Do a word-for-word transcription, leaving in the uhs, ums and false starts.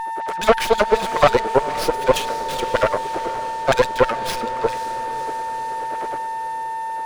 production of his body will be sufficient to bear, and it terms simply.